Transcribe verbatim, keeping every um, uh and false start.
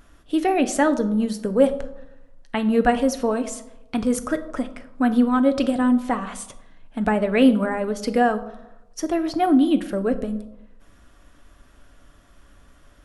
He very seldom used the whip. I knew by his voice and his click-click when he wanted to get on fast, and by the rein where I was to go, so there was no need for whipping.